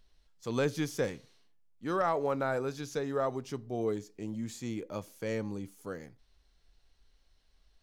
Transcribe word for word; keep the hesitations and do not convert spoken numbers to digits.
So let's just say you're out one night. Let's just say you're out with your boys and you see a family friend.